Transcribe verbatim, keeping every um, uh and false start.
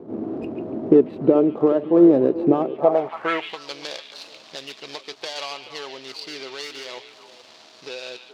it's done correctly and it's not coming through from the mix. And you can look at that on here when you see the radio. The